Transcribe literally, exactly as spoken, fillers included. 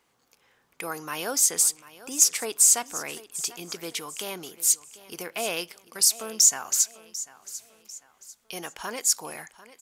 During meiosis, these traits separate into individual gametes, either egg or sperm cells. In a Punnett square,